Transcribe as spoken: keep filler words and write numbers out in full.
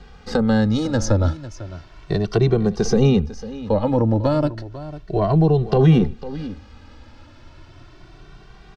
ثمانين سنة، يعني قريبا من تسعين، فعمر مبارك وعمر طويل.